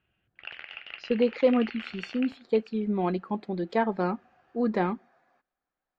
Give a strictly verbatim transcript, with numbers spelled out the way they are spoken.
Ce décret modifie significativement les cantons de Carvin, Houdain,